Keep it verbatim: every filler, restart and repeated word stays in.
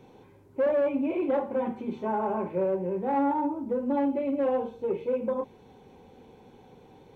Ayez l'apprentissage le lendemain des noces chez bon.